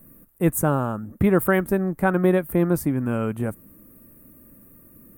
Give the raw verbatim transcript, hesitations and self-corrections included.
It's um Peter Frampton kind of made it famous, even though Jeff